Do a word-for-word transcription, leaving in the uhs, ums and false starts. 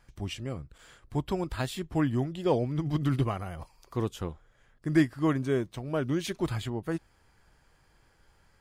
보시면 보통은 다시 볼 용기가 없는 분들도 많아요. 그렇죠. 근데 그걸 이제 정말 눈 씻고 다시 보면